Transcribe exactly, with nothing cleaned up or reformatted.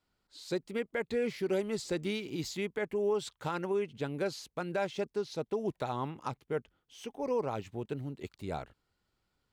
سٔتمہِ پیٚٹھٕ شُراہِمہِ صٔدی عیٖسوی پیٚٹھٕ اوس خانواہٕچ جنٛگس پنداہ شیتھ تہٕ ستوۄہ تام اتھ پیٚٹھ سکورور راجپوتن ہُنٛد اِختیار۔